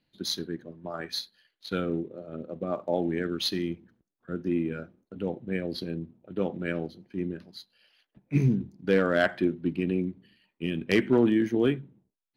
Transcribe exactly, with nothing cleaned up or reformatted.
specific on mice. So uh, about all we ever see are the uh, adult males and adult males and females. They are active beginning in April usually,